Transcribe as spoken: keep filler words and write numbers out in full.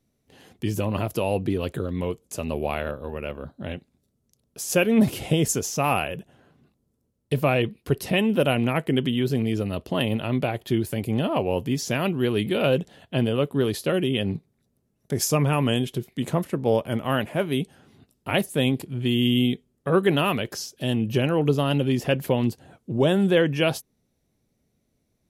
These don't have to all be like a remote that's on the wire or whatever, right? Setting the case aside, if I pretend that I'm not going to be using these on the plane, I'm back to thinking, oh, well, these sound really good and they look really sturdy and they somehow manage to be comfortable and aren't heavy. I think the ergonomics and general design of these headphones, when they're just